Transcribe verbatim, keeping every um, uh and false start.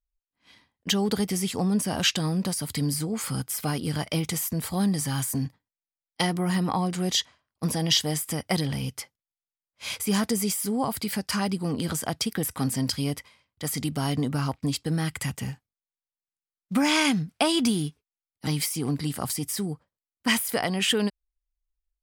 Joe drehte sich um und sah erstaunt, dass auf dem Sofa zwei ihrer ältesten Freunde saßen, Abraham Aldridge und seine Schwester Adelaide. Sie hatte sich so auf die Verteidigung ihres Artikels konzentriert, dass sie die beiden überhaupt nicht bemerkt hatte. »Bram, Adie«, rief sie und lief auf sie zu. »Was für eine schöne